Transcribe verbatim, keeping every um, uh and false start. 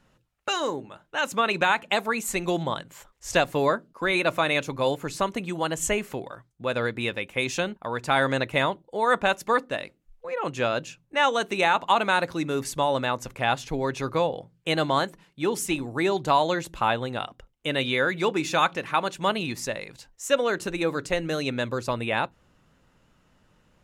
Boom! That's money back every single month. Step four, create a financial goal for something you want to save for, whether it be a vacation, a retirement account, or a pet's birthday. We don't judge. Now let the app automatically move small amounts of cash towards your goal. In a month, you'll see real dollars piling up. In a year, you'll be shocked at how much money you saved. Similar to the over ten million members on the app,